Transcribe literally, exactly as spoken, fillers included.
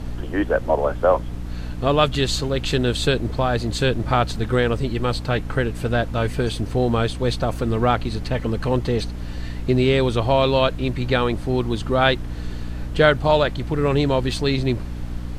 to use that model ourselves. I loved your selection of certain players in certain parts of the ground. I think you must take credit for that, though, first and foremost. Westhoff and the ruck, his attack on the contest in the air was a highlight. Impey going forward was great. Jared Polak, you put it on him, obviously, isn't he?